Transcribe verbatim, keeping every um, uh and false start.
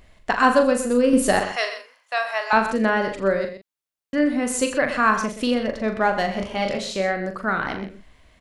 The other was Louisa, who, though her love denied it rude, had in her secret heart a fear that her brother had had a share in the crime.